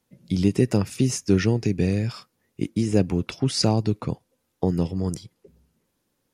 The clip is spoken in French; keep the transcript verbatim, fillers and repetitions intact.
Il était un fils de Jean d'Hébert et Isabeau Troussart de Caen, en Normandie.